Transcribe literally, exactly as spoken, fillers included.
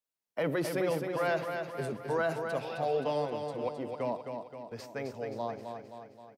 Every single breath is a breath to hold on to what you've got, this thing called life.